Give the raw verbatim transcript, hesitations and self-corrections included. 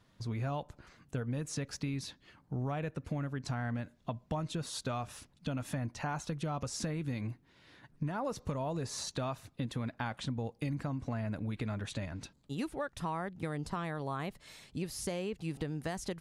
We help. They're mid-sixties, right at the point of retirement, a bunch of stuff, done a fantastic job of saving. Now let's put all this stuff into an actionable income plan that we can understand. You've worked hard your entire life. You've saved, you've invested